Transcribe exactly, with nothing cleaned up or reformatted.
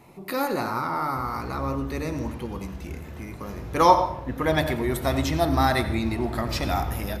La, la valuterei molto volentieri, ti dico la verità. Però il problema è che voglio stare vicino al mare, quindi Luca non ce l'ha e